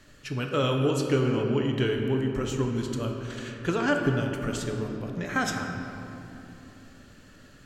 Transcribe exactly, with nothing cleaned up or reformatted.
She went, uh, what's going on? What are you doing? What have you pressed wrong this time? Because I have been known to press the wrong button. It has happened.